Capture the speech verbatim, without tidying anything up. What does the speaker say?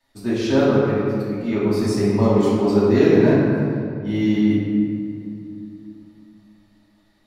nos deixando, acredito que eu não sei se é irmã ou esposa dele, né? E